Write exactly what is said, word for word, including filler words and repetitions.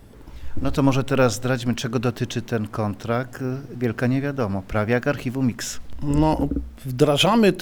No to może teraz zdradźmy, czego dotyczy ten kontrakt. Wielka niewiadomo, prawie jak archiwum X. No, wdrażamy